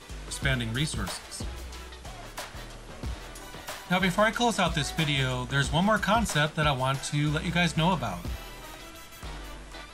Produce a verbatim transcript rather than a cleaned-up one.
expanding resources. Now before I close out this video, there's one more concept that I want to let you guys know about.